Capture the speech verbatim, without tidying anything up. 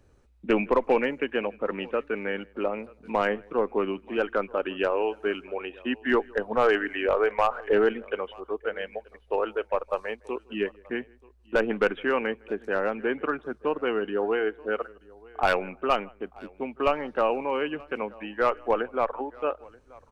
de un proponente que nos permita tener el plan maestro de acueducto y alcantarillado del municipio. Es una debilidad de más, Evelyn, que nosotros tenemos en todo el departamento, y es que las inversiones que se hagan dentro del sector debería obedecer a un plan, que existe un plan en cada uno de ellos que nos diga cuál es la ruta